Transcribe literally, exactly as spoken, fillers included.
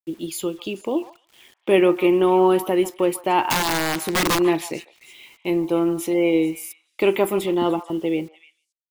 y su equipo, pero que no está dispuesta a subordinarse. Entonces, creo que ha funcionado bastante bien.